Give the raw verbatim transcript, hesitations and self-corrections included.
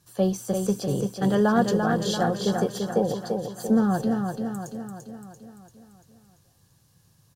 face the city, and a larger one shelters its fort, Smarda.